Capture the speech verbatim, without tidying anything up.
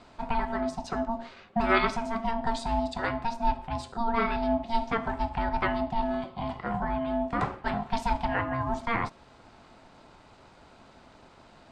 Pero con ese champú me da la sensación que os he dicho antes de frescura, de limpieza, porque creo que también tiene eh, algo de menta, bueno, que es el que más me gusta.